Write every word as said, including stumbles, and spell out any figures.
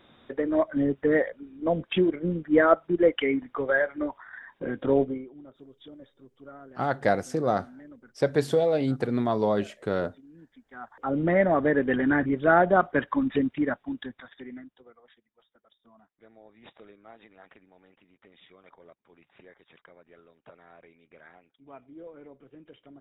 ed è, no, ed è non più rinviabile che il governo eh, trovi uma solução estrutural. Ah, cara, sei lá. Se a pessoa ela entra numa lógica... almeno avere delle navi radar per consentire appunto il trasferimento veloce di questa persona. Abbiamo visto le immagini anche di momenti di tensione con la polizia che cercava di allontanare i migranti. Guardi, io ero presente stamattina